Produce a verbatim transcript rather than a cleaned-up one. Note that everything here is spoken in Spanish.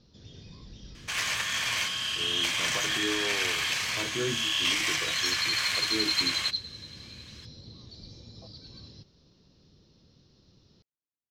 Eh, un partido, partido difícil, por así decirlo, partido difícil.